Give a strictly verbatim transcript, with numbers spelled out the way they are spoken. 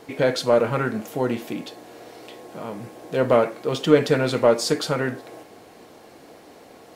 apex about one hundred forty feet. Um, they're about, those two antennas are about six hundred